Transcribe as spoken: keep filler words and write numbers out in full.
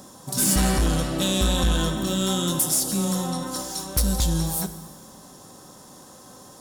December air burns the skin, touch of